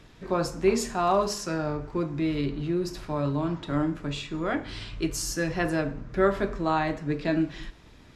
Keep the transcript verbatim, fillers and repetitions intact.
Because this house uh, could be used for a long term for sure. It's uh, has a perfect light. We can